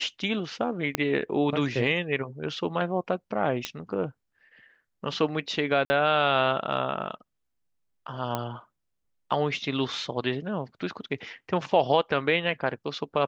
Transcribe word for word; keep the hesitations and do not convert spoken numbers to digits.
estilo, sabe? De, ou do Pode ser. gênero, eu sou mais voltado pra isso. Nunca, não sou muito chegado a, a, a, a um estilo só. Dizer, não, tu escuta o quê? Tem um forró também, né, cara? Que eu sou pa-